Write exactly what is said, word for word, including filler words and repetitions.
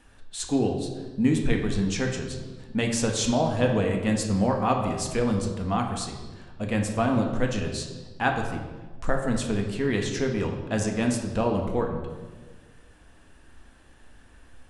Schools, newspapers, and churches make such small headway against the more obvious failings of democracy, against violent prejudice, apathy, preference for the curious trivial as against the dull important.